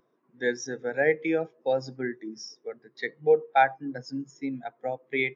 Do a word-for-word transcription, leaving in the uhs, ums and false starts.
There's a variety of possibilities, but the checkerboard pattern doesn't seem appropriate